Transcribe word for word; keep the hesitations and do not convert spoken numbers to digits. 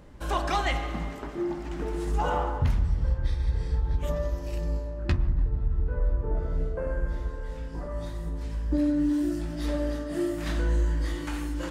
Focode!